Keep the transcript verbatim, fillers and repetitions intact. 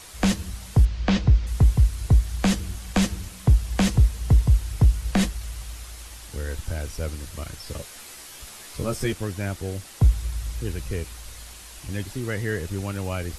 Whereas pad seven is by itself. So let's say, for example, here's a kick. And you can see right here, if you're wondering why these